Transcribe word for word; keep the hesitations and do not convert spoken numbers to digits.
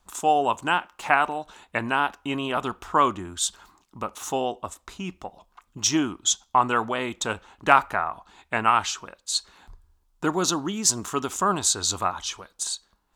full of not cattle and not any other produce, but full of people, Jews, on their way to Dachau and Auschwitz. There was a reason for the furnaces of Auschwitz.